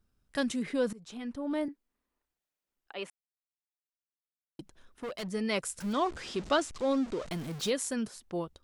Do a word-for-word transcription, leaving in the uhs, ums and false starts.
Can't you hear the gentleman? I for at the next knock he passed on to an adjacent spot.